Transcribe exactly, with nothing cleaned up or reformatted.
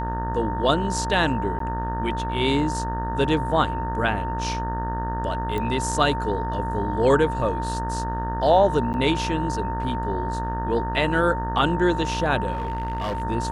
the one standard which is the divine branch. But in this cycle of the Lord of hosts, all the nations and peoples will enter under the shadow of this